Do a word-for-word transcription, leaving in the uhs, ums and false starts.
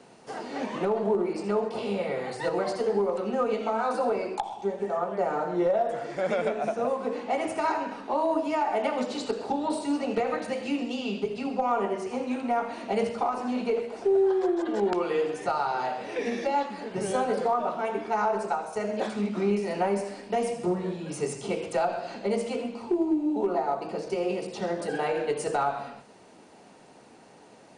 No worries, no cares. The rest of the world a million miles away. Drink it on down, yeah. It's so good. And it's gotten, oh yeah, and that was just the cool, soothing beverage that you need, that you wanted. It's in you now, and it's causing you to get cool inside. In fact, the sun has gone behind a cloud. It's about seventy-two degrees, and a nice, nice breeze has kicked up, and it's getting cool out because day has turned to night. It's about